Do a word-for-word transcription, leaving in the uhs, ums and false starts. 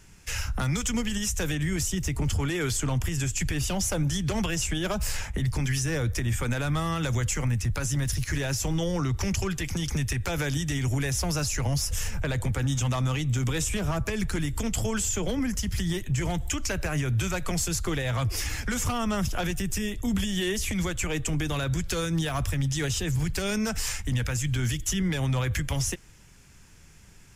Un automobiliste avait lui aussi été contrôlé sous l'emprise de stupéfiants samedi dans Bressuire. Il conduisait téléphone à la main, la voiture n'était pas immatriculée à son nom, le contrôle technique n'était pas valide et il roulait sans assurance. La compagnie de gendarmerie de Bressuire rappelle que les contrôles seront multipliés durant toute la période de vacances scolaires. Le frein à main avait été oublié. Une voiture est tombée dans la Boutonne hier après-midi au Chef Boutonne. Il n'y a pas eu de victime, mais on aurait pu penser